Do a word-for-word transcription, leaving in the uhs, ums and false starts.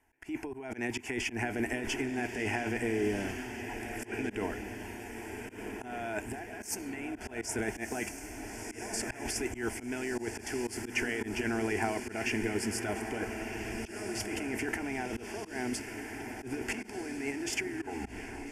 people who have an education have an edge in that they have a uh, foot in the door. Uh, that, that's the main place that I think, like, it also helps that you're familiar with the tools of the trade and generally how a production goes and stuff, but generally speaking, if you're coming out of the programs, the people in the industry